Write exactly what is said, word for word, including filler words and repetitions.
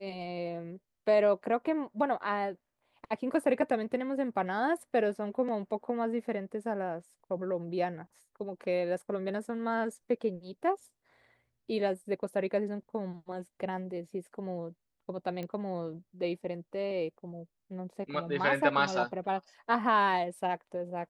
Em, pero creo que, bueno, a- aquí en Costa Rica también tenemos empanadas, pero son como un poco más diferentes a las colombianas. Como que las colombianas son más pequeñitas y las de Costa Rica sí son como más grandes y es como, como también como de diferente, como, no sé, Ma- como diferente masa, como la masa. prepara. Ajá, exacto,